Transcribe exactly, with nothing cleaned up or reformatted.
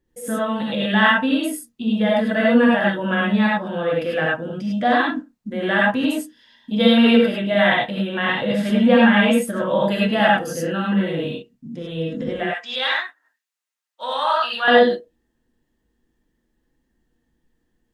son el lápiz y ya yo traigo una calcomanía como de que la puntita del lápiz y ya en medio que queda eh, ma, eh, feliz día maestro o que queda pues el nombre de, de, de la tía o igual